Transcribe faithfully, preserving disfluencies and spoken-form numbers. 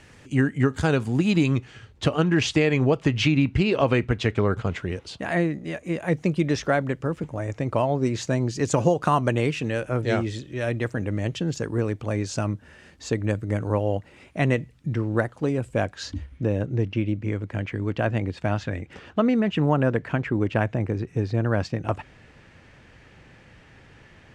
You're you're kind of leading to understanding what the G D P of a particular country is. I, I think you described it perfectly. I think all of these things, it's a whole combination of yeah. these uh, different dimensions that really plays some significant role, and it directly affects the, the G D P of a country, which I think is fascinating. Let me mention one other country which I think is, is interesting. Of